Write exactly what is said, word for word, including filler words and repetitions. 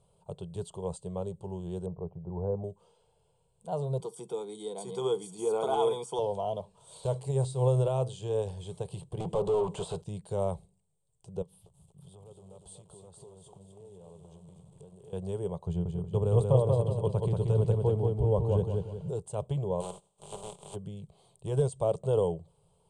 a to decko vlastne manipulujú jeden proti druhému. Nazveme to citové vydieranie. Citové vydieranie. Správnym slovom, áno. Tak ja som len rád, že, že takých prípadov, čo sa týka teda vzhľadom na psíkov na Slovensku nie je, alebo že by, ja neviem, akože, že, dobre, rozprávame sa o takejto téme, tak poviem môj akože capinu, ale že by jeden z partnerov